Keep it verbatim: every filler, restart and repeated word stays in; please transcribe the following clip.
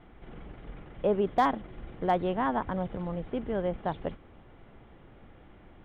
evitar la llegada a nuestro municipio de estas personas.